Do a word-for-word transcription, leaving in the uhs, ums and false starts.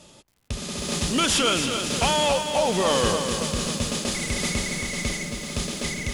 Mission all over.